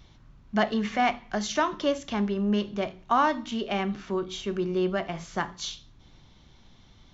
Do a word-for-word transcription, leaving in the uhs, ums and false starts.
but in fact a strong case can be made that all G M food should be labelled as such